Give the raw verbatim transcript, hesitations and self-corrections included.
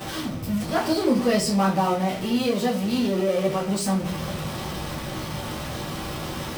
Lá todo mundo conhece o Magal, né? E eu já vi ele, ele é bagunçando